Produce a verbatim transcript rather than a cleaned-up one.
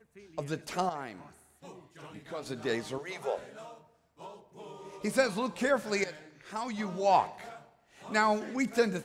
of the time because the days are evil. He says, look carefully at how you walk. Now, we tend to